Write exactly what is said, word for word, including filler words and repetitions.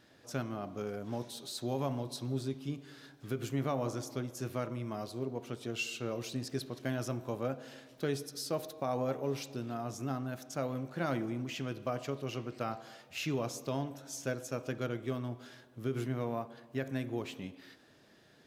Chcemy, aby moc słowa, moc muzyki wybrzmiewała ze stolicy Warmii i Mazur, bo przecież olsztyńskie spotkania zamkowe to jest soft power Olsztyna znane w całym kraju i musimy dbać o to, żeby ta siła stąd, z serca tego regionu wybrzmiewała jak najgłośniej.